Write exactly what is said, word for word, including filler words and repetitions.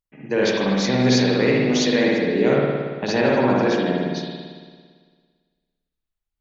de les connexions de servei no serà inferior a zero coma tres metres.